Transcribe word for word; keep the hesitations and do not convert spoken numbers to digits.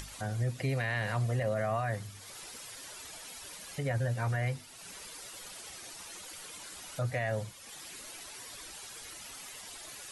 À, Milky mà ông bị lừa rồi. Bây giờ tôi đừng ông đi. Ok.